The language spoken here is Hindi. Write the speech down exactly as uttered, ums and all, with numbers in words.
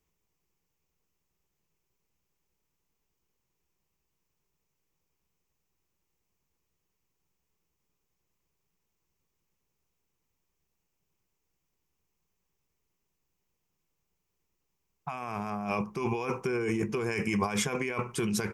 हाँ हाँ, अब तो बहुत ये तो है कि भाषा भी आप चुन सकते